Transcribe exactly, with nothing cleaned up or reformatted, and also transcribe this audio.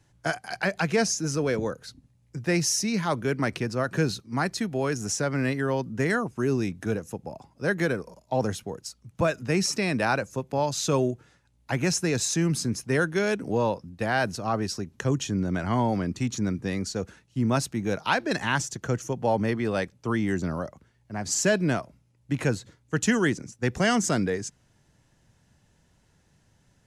I, I guess this is the way it works. They see how good my kids are because my two boys, the seven and eight year old, they are really good at football. They're good at all their sports, but they stand out at football. So I guess they assume since they're good, well, dad's obviously coaching them at home and teaching them things, so he must be good. I've been asked to coach football maybe like three years in a row, and I've said no because for two reasons. They play on Sundays.